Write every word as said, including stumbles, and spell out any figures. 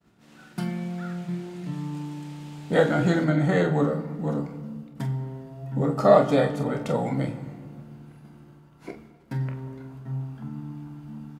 He had done hit him in the head with a, with a, with a car jack, so they told me.